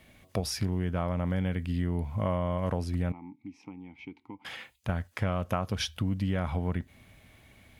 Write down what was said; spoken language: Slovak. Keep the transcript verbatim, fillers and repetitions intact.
posiluje, dáva nám energiu, rozvíja nám myslenie a všetko, tak táto štúdia hovorí